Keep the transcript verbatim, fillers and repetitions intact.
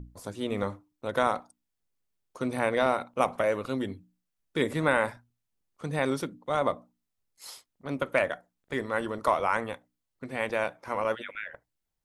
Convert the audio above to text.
สักที่หนึ่งเนาะแล้วก็คุณแทนก็หลับไปบนเครื่องบินตื่นขึ้นมาคุณแทนรู้สึกว่าแบบมันแปลกๆอ่ะตื่นมาอยู่บนเกาะล้างเนี่ยคุณแทนจะทำอะไรไม่ได้